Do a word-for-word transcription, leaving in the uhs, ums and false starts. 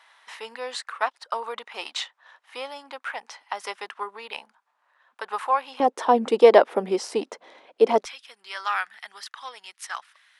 Fingers crept over the page, feeling the print as if it were reading. But before he had time to get up from his seat, it had taken the alarm and was pulling itself.